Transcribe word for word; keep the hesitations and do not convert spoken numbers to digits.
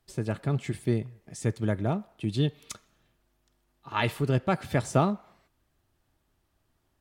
C'est-à-dire, quand tu fais cette blague-là, tu dis « Ah, il ne faudrait pas faire ça.